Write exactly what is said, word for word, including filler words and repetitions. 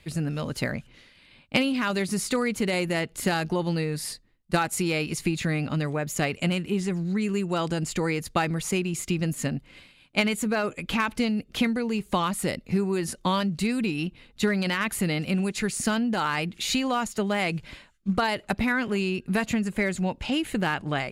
in the military. Anyhow, there's a story today that uh, global news dot c a is featuring on their website, and it is a really well done story. It's by Mercedes Stevenson, and it's about Captain Kimberly Fawcett, who was on duty during an accident in which her son died. She lost a leg, but apparently Veterans Affairs won't pay for that leg.